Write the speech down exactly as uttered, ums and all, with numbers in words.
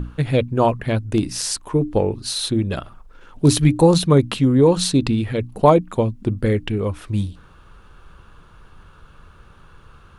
I had not had this scruple sooner was because my curiosity had quite got the better of me.